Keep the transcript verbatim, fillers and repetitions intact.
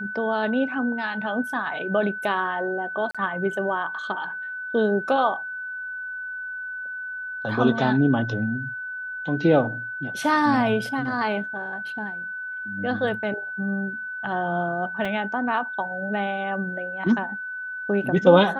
ตัวนี่ทำงานทั้งสายบริการแล้วก็สายวิศวะค่ะคือก็สายบริการทำงานนี่หมายถึงท่องเที่ยวเนี่ยใช่ทำงานท่องใช่เที่ยวค่ะใช่อืก็เคยเป็นมเอ่อพนักงานต้อนรับของโรงแรมอะไรเงี้ยอืมค่ะคุยกับวิศวะลูกค้า